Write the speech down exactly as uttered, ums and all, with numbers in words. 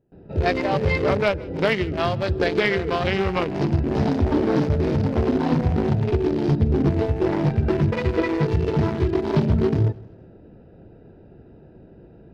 That's Elvis. Thank you. Elvis, thank, thank you. Thank you very much.